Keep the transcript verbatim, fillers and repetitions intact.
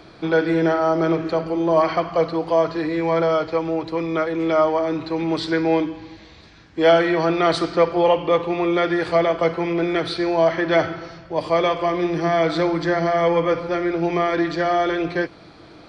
الذين آمنوا اتقوا الله حق تقاته ولا تموتن إلا وأنتم مسلمون. يا أيها الناس اتقوا ربكم الذي خلقكم من نفس واحدة وخلق منها زوجها وبث منهما رجالا كثيرا